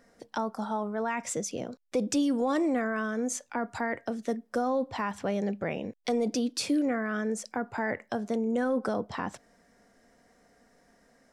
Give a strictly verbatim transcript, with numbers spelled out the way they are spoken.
Alcohol relaxes you. The D one neurons are part of the go pathway in the brain, and the D two neurons are part of the no-go pathway.